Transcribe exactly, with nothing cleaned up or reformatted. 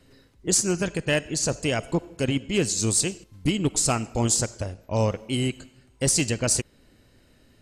इस नजर के तहत इस हफ्ते आपको करीबी अजीजों से भी नुकसान पहुंच सकता है और एक ऐसी जगह से